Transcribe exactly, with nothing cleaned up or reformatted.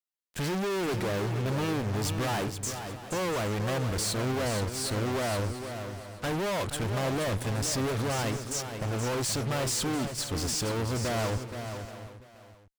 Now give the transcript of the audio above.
'Twas a year ago, and the moon was bright. Oh, I remember so well, so well. I walked with my love in a sea of light, and the voice of my sweet was a silver bell.